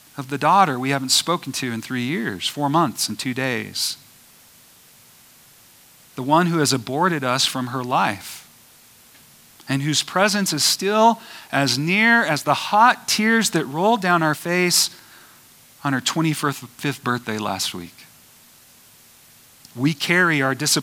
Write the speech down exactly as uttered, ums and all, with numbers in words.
of the daughter we haven't spoken to in three years, four months and two days. The one who has aborted us from her life and whose presence is still as near as the hot tears that rolled down our face on her twenty-fifth birthday last week. We carry our disappointment